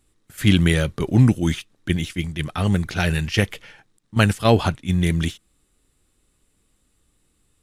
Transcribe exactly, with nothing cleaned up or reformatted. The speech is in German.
Vielmehr beunruhigt bin ich wegen dem armen kleinen Jack. Meine Frau hat ihn nämlich